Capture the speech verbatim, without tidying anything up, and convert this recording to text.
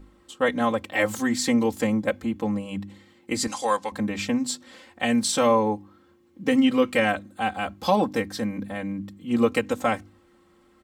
right now. Like every single thing that people need is in horrible conditions. And so then you look at, at, at politics and, and you look at the fact